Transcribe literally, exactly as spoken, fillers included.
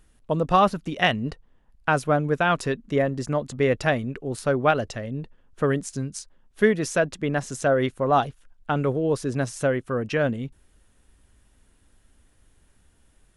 On the part of the end, as when without it the end is not to be attained or so well attained, for instance, food is said to be necessary for life, and a horse is necessary for a journey,